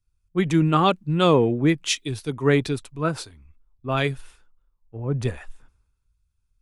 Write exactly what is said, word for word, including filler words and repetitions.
We do not know which is the greatest blessing, life or death.